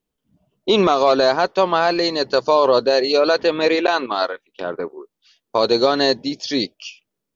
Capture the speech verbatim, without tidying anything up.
این مقاله حتی محل این اتفاق را در ایالت مریلند معرفی کرده بود: پادگان دیتریک.